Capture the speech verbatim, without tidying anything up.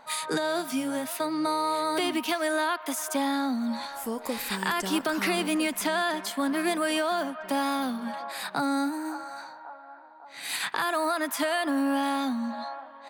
Love you if I'm on. Baby, can we lock this down? I keep on craving your touch, wondering what you're about. uh, I don't wanna turn around.